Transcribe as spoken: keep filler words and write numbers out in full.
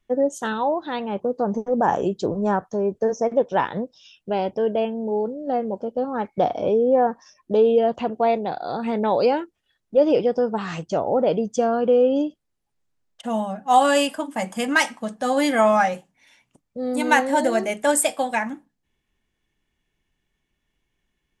Thứ thứ sáu, hai ngày cuối tuần thứ bảy chủ nhật thì tôi sẽ được rảnh, và tôi đang muốn lên một cái kế hoạch để ờ, đi ờ, tham quan ở Hà Nội á. Giới thiệu cho tôi vài chỗ để đi chơi đi. Trời ơi, không phải thế mạnh của tôi rồi. Nhưng mà thôi được rồi, Ừ. để tôi sẽ cố gắng.